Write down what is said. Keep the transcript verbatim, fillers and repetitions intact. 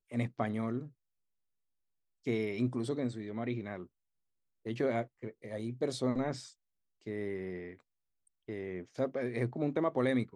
en español que incluso que en su idioma original. De hecho, hay personas que, que o sea, es como un tema polémico,